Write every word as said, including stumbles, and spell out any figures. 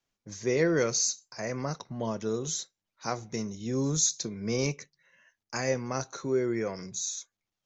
Various iMac models have been used to make iMaquariums.